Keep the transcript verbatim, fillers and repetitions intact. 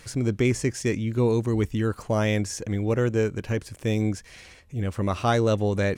some of the basics that you go over with your clients? I mean, what are the, the types of things, you know, from a high level that